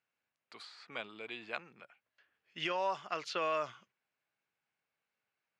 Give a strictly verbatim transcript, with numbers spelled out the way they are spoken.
då smäller det igen där. Ja, alltså